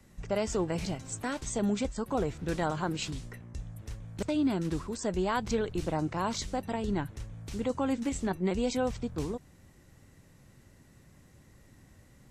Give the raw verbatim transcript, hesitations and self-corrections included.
které jsou ve hře. Stát se může cokoliv, dodal Hamšík. Ve stejném duchu se vyjádřil i brankář Pep Reina. Kdokoliv by snad nevěřil v titul,